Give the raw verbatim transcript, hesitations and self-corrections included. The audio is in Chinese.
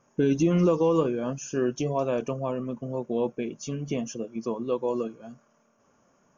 北京乐高乐园是计划在中华人民共和国北京建设的一座乐高乐园。